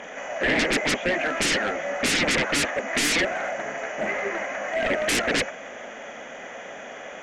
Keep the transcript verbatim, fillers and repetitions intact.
Procedure clear.